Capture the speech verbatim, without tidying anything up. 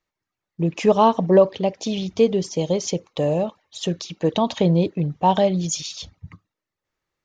Le curare bloque l'activité de ces récepteurs, ce qui peut entraîner une paralysie.